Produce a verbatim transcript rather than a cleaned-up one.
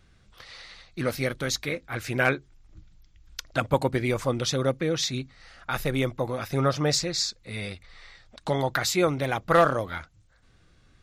Y lo cierto es que, al final, tampoco pidió fondos europeos y hace bien poco, hace unos meses, eh, con ocasión de la prórroga